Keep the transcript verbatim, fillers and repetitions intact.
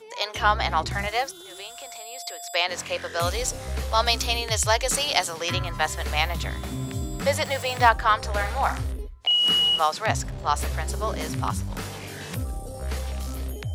income and alternatives, Nuveen continues to expand its capabilities while maintaining its legacy as a leading investment manager. Visit Nuveen dot com to learn more. It involves risk. Loss of principal is possible.